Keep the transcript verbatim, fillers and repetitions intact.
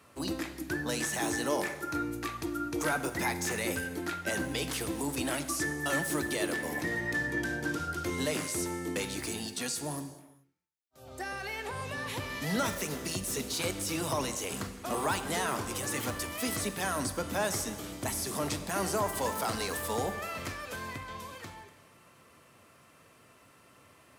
week, Lay's has it all. Grab a pack today and make your movie nights unforgettable. Lay's, bet you can eat just one. Nothing beats a Jet two holiday. Right now, you can save up to fifty pounds per person. That's two hundred pounds off for a family of four.